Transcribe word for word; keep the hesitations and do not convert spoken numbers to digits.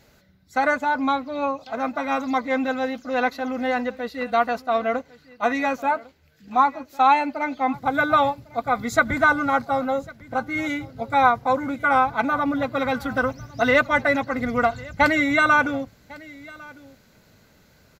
సరే సార్ మాకు అదంతా కాదు, మాకేం తెలియదు, ఇప్పుడు ఎలక్షన్లు ఉన్నాయి అని చెప్పేసి దాటేస్తా ఉన్నాడు. అది కాదు సార్, మాకు సాయంత్రం పల్లెల్లో ఒక విష బీజాలు నాటుతా ఉన్నారు. ప్రతి ఒక పౌరుడు ఇక్కడ అన్నదమ్ములు లెక్కలు కలిసి ఉంటారు, వాళ్ళు ఏ పార్టీ అయినప్పటికీ కూడా. కానీ ఇవాళ